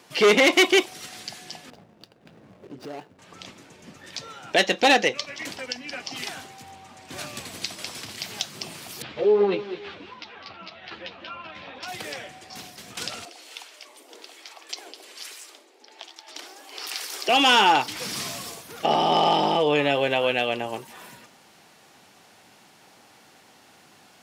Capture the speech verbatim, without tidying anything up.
¿Qué? Ya. Espérate, espérate. Uy. ¡Toma! Ah, oh, buena, buena, buena, buena, buena.